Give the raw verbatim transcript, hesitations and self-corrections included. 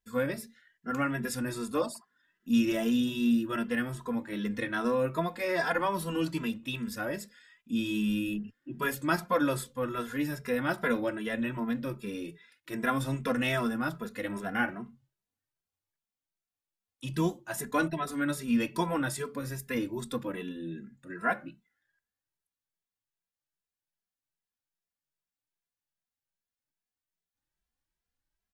jueves. Normalmente son esos dos. Y de ahí, bueno, tenemos como que el entrenador, como que armamos un Ultimate Team, ¿sabes? Y, y pues más por los, por los risas que demás, pero bueno, ya en el momento que, que entramos a un torneo o demás, pues queremos ganar, ¿no? ¿Y tú, hace cuánto más o menos y de cómo nació pues este gusto por el, por el rugby?